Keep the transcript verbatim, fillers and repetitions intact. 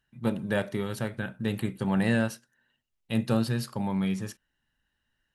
bueno, de activos exacta- de criptomonedas. Entonces, como me dices